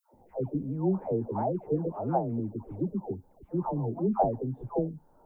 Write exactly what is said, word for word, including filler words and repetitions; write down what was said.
At de i ugekreds af meget kendte online-medier politikere udkommer udfald den person,